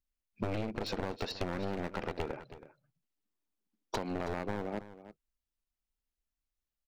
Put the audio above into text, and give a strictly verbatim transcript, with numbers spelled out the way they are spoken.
Volien preservar el testimoni en la carretera. Com la lava va